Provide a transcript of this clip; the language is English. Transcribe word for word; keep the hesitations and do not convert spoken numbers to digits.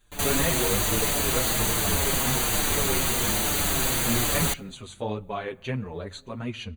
The entrance was followed by a general exclamation.